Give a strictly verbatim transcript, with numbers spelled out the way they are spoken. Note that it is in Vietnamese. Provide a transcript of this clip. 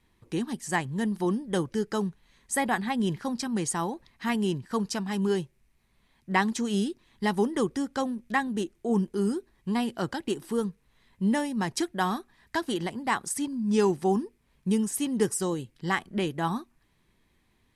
kế hoạch giải ngân vốn đầu tư công giai đoạn hai nghìn không trăm mười sáu đến hai nghìn không trăm hai mươi. Đáng chú ý là vốn đầu tư công đang bị ùn ứ ngay ở các địa phương, nơi mà trước đó các vị lãnh đạo xin nhiều vốn nhưng xin được rồi lại để đó.